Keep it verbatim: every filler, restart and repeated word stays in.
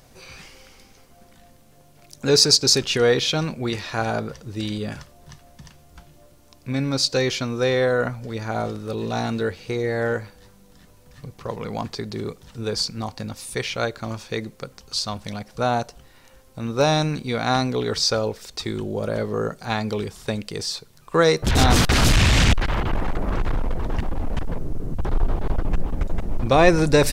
This is the situation. We have the Minmus station there, we have the lander here. We probably want to do this not in a fisheye config, but something like that. And then you angle yourself to whatever angle you think is great, and by the definition